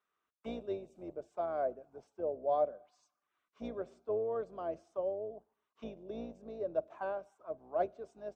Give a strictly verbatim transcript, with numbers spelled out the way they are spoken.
He leads me beside the still waters. He restores my soul. He leads me in the paths of righteousness